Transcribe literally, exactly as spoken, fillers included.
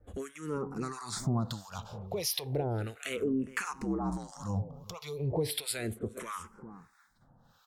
ognuno ha la loro sfumatura. Questo brano è un capolavoro proprio in questo senso qua.